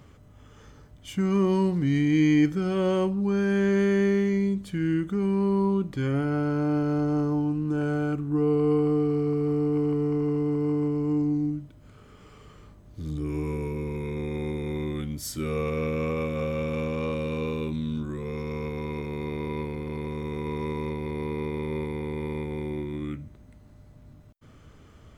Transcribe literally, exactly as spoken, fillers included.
Show me the way to go down that road. Lonesome road.